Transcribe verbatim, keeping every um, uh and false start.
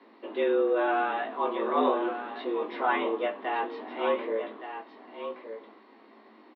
do uh, on your own to try and get that anchored.